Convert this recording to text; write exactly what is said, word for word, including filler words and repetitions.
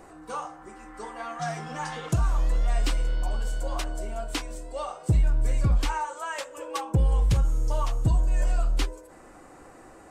Dog, we can go down right now. Put that shit on the spot. G M T the squad. Bitch, I'm highlight with my motherfucking bar.